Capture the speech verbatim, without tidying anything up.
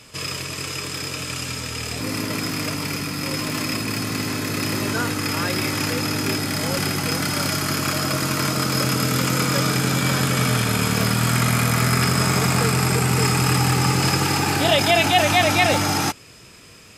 Kiri, kiri, kiri, kiri, kiri.